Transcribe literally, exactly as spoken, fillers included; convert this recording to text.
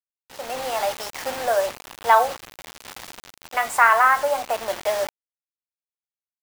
คือไม่มีอะไรดีขึ้นเลยแล้วนางซาร่าก็ยังเป็นเหมือนเดิม